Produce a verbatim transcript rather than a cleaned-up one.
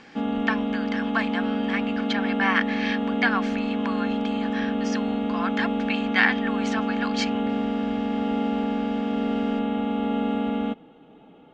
Tăng từ tháng bảy năm hai nghìn không trăm hai mươi ba. Mức tăng học phí mới thì dù có thấp vì đã lùi so với lộ trình